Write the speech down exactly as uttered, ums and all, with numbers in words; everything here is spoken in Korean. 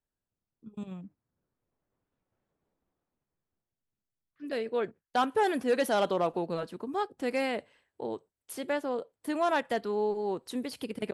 음. 근데 이걸 남편은 되게 잘하더라고. 그래가지고 막 되게 어, 집에서 등원할 때도 준비시키기 되게